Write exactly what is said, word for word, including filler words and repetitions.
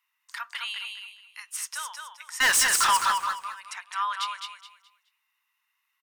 company, it still exists. It's called Cumberland Viewing Technology.